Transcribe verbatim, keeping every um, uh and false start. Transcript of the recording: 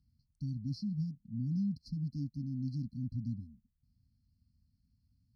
তার বেশিরভাগ বলিউড ছবিতেই তিনি নিজের কণ্ঠ দেবেন।